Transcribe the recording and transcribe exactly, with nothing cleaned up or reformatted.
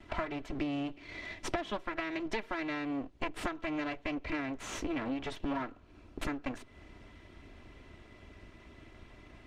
party to be special for them and different, and it's something that I think parents, you know, you just want something